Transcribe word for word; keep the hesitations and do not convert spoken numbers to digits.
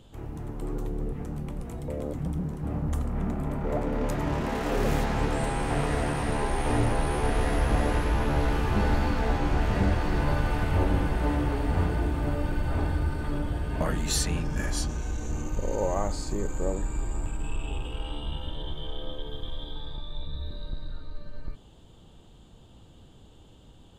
Are you seeing this? Oh, I see it, brother.